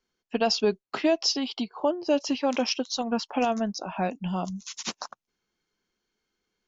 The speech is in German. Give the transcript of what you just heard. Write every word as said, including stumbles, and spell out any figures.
für das wir kürzlich die grundsätzliche Unterstützung des Parlaments erhalten haben.